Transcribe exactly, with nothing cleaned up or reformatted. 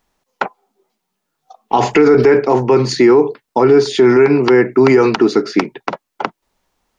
After the death of Bunseo, all his children were too young to succeed.